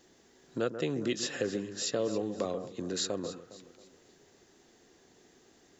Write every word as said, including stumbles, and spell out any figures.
Nothing beats having Xiao Long Bao in the summer.